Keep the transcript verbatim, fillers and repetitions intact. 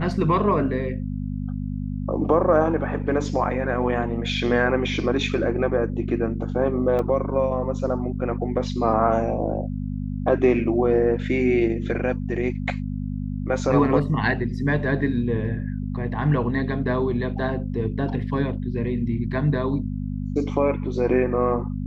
ناس لبره ولا ايه؟ بره يعني بحب ناس معينة أوي، يعني مش ما أنا مش ماليش في الأجنبي قد كده، أنت فاهم. بره مثلا ممكن أكون بسمع أديل، وفي في الراب دريك ايوه، مثلا انا برضه. بسمع عادل، سمعت عادل آه، كانت عامله اغنيه جامده قوي اللي هي بتاعت بتاعت الفاير تو ذا رين، دي جامده قوي. سيت فاير تو ذا رين، اه.